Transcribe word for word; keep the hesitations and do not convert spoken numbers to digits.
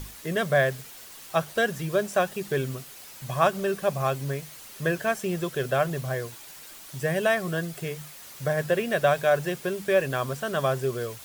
इन बैदि अख्तर जीवन साखी फ़िल्म भाग मिल्खा भाग में मिल्खा सिंह जो किरदारु निभायो, जंहिं लाइ हुननि खे बहितरीन अदाकार जे फ़िल्मफेयर इनाम सां नवाज़ियो वियो।